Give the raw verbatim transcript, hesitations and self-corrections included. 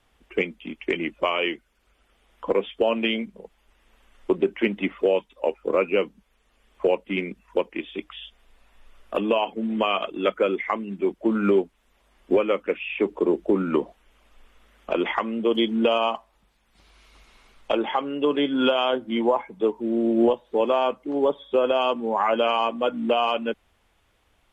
twenty twenty-five, corresponding with the twenty-fourth of Rajab, fourteen forty-six. Allahumma lakal hamdu kullu wa lakal shukru kullu. Alhamdulillah. Alhamdulillahi wahdahu wa salatu wa salamu ala man la